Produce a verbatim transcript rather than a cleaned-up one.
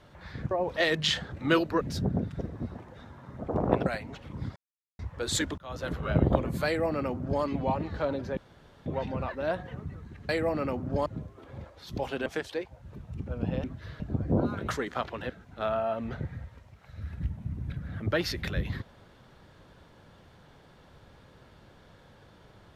Pro Edge, Millbrook in the range. But supercars everywhere. We've got a Veyron and a one one, Koenigsegg one one up there. Veyron and a one spotted at fifty over here. I'm gonna creep up on him. Um, and basically